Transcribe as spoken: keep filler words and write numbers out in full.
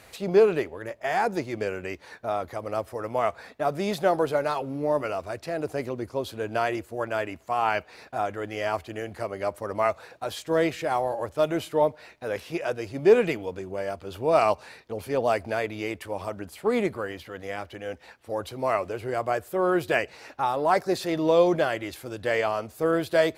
Humidity. We're going to add the humidity uh, coming up for tomorrow. Now, these numbers are not warm enough. I tend to think it'll be closer to ninety-four, ninety-five uh, during the afternoon coming up for tomorrow. A stray shower or thunderstorm, and the, uh, the humidity will be way up as well. It'll feel like ninety-eight to one hundred three degrees during the afternoon for tomorrow. There's where we are by Thursday. Uh, likely see low nineties for the day on Thursday.